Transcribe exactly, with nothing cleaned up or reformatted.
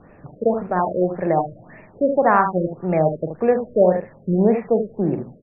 Vruchtbaar overleg gisteravond met het cluster Nieuwste Team.